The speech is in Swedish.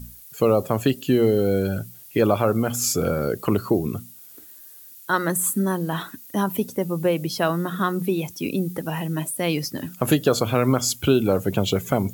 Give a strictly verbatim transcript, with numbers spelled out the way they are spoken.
För att han fick ju hela Hermes kollektion. Ja men snälla, han fick det på baby shower, men han vet ju inte vad Hermes är just nu. Han fick alltså Hermes-prylar för kanske femtio